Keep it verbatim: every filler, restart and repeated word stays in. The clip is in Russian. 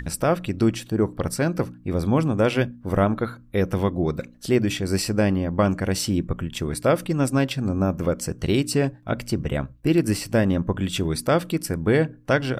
ставки до четырёх процентов и, возможно, даже в рамках этого года. Следующее заседание Банка России по ключевой ставке назначено на двадцать третье октября. Перед заседанием по ключевой ставке ЦБ также